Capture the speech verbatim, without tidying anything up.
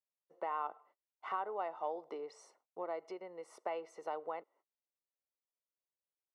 about how do I hold this? What I did in this space is I went